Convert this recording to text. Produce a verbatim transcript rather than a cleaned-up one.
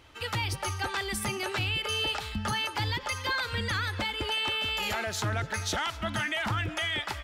कमल सिंह मेरी कोई गलत काम ना करिए। यार सड़क छाप गने